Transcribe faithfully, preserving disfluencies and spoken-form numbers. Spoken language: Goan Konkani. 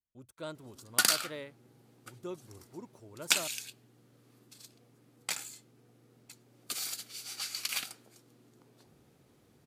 उदकांत वचूं नाकात रे. उदक भरपूर खोल आसा!